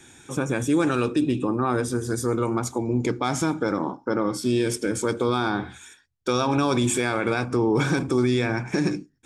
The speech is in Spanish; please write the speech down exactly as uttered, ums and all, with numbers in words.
O sea, sí, así, bueno, lo típico, ¿no? A veces eso es lo más común que pasa, pero, pero sí, este, fue toda, toda una odisea, ¿verdad? Tu, tu día.